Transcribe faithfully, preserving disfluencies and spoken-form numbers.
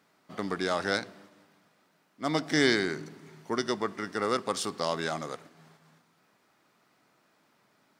காட்டும்படியாக நமக்கு கொடுக்கப்பட்டிருக்கிறவர் பரிசுத்த ஆவியானவர்.